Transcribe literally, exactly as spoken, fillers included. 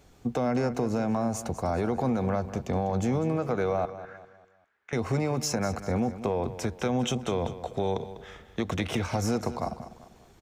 本当にありがとうございますとか喜んでもらってても、自分の中では結構腑に落ちてなくて、もっと絶対もうちょっとここよくできるはずとか